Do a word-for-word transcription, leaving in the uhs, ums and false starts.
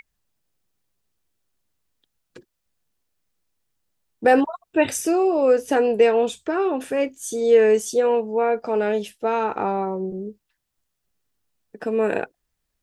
Bah moi, perso, ça me dérange pas en fait si, euh, si on voit qu'on n'arrive pas à, comment,